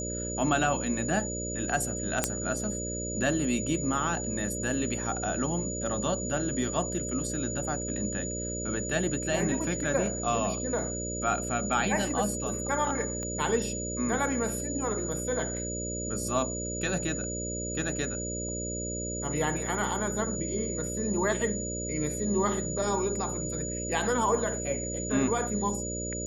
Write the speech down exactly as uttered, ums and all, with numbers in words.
هم لقوا ان ده للاسف للاسف للاسف ده اللي بيجيب مع الناس، ده اللي بيحقق لهم ايرادات، ده اللي بيغطي الفلوس اللي اتدفعت في الانتاج. فبالتالي بتلاقي ان الفكره دي اه فبعيدا اصلا معلش ده لا بيمثلني ولا بيمثلك بالظبط كده كده كده كده. طب يعني انا انا ذنبي ايه يمثلني واحد يمثلني واحد بقى ويطلع في المسلسل؟ يعني انا هقول لك حاجه، انت دلوقتي مصر